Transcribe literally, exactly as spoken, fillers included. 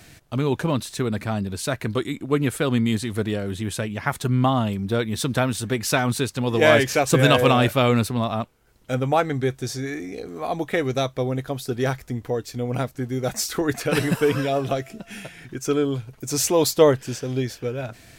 I mean, we'll come on to Two and a Kind in a second, but when you're filming music videos, you say you have to mime, don't you? Sometimes it's a big sound system, otherwise yeah, exactly. something yeah, off yeah, an yeah. iPhone or something like that. And the miming bit is, I'm okay with that, but when it comes to the acting parts, you know, when I have to do that storytelling thing, I'm like, it's a little, it's a slow start, to say the least, but yeah.